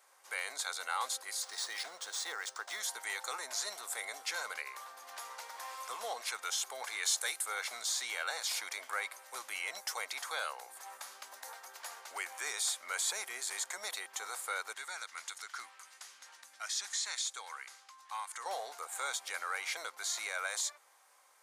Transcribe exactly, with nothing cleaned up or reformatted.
Benz has announced its decision to series produce the vehicle in Sindelfingen, Germany. The launch of the sporty estate version C L S shooting brake will be in twenty twelve. With this, Mercedes is committed to the further development of the coupe. A success story. After all, the first generation of the C L S